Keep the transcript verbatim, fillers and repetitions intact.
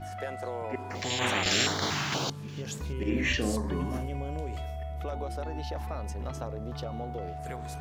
Pentru ești nimănui. Flagul a sărit și a Franței, n-a sărit nici a Moldovei.